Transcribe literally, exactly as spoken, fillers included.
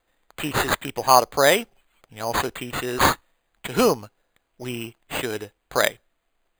teaches people how to pray. He also teaches to whom we should pray.